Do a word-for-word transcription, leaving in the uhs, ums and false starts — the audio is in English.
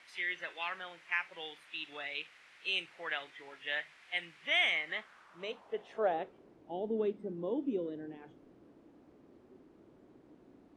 Series at Watermelon Capital Speedway in Cordell, Georgia, and then make the trek all the way to Mobile International